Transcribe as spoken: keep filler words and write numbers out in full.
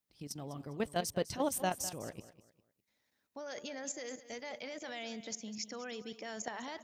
he's no longer with us, but tell us that story. Well, you know, so it, it is a very interesting story because I had